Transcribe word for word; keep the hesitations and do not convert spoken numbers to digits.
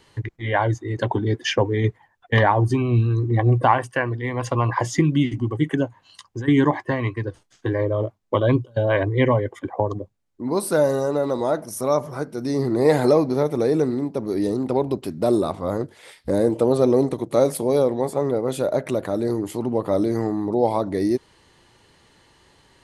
ايه عايز ايه تاكل ايه تشرب ايه، إيه عاوزين، يعني انت عايز تعمل ايه مثلا، حاسين بيه بيبقى فيه كده زي روح تاني كده في العيله، ولا ولا انت يعني ايه رايك في الحوار ده؟ بص يعني انا انا معاك الصراحه في الحته دي، ان هي حلاوه بتاعه العيله ان انت ب... يعني انت برضو بتتدلع، فاهم؟ يعني انت مثلا لو انت كنت عيل صغير مثلا يا باشا، اكلك عليهم، شربك عليهم، روحك جاي